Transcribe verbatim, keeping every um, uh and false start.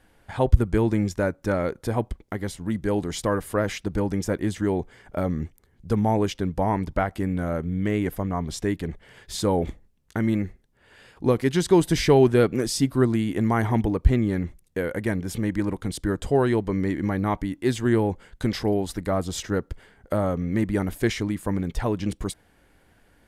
help the buildings that, uh, to help, I guess, rebuild or start afresh the buildings that Israel um, demolished and bombed back in uh, May, if I'm not mistaken. So, I mean, look, it just goes to show that secretly, in my humble opinion, uh, again, this may be a little conspiratorial, but maybe it might not be. Israel controls the Gaza Strip, um, maybe unofficially from an intelligence perspective.